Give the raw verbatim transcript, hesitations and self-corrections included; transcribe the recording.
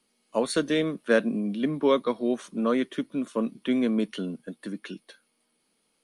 Außerdem werden in Limburgerhof neue Typen von Düngemitteln entwickelt.